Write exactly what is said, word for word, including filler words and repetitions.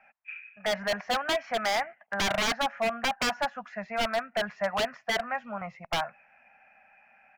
Des del seu naixement, la Rasa Fonda passa successivament pels següents termes municipals.